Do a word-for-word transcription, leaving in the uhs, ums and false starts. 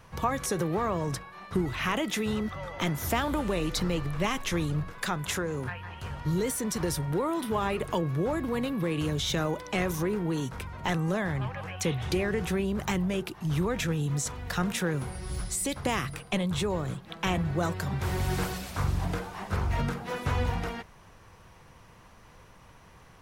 parts of the world who had a dream and found a way to make that dream come true. Listen to this worldwide award-winning radio show every week and learn to dare to dream and make your dreams come true. Sit back and enjoy, and welcome.